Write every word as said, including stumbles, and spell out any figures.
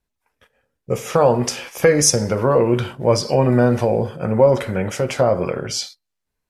The front, facing the road, was ornamental and welcoming for travelers.